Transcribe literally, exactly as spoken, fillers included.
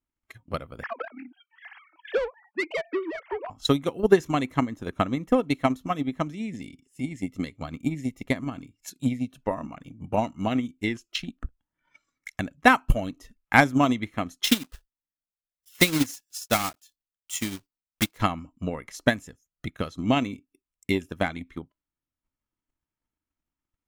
whatever they So you got all this money coming to the economy until it becomes money, becomes easy. It's easy to make money, easy to get money. It's easy to borrow money. Bar- money is cheap. And at that point, as money becomes cheap, things start to become more expensive because money is the value people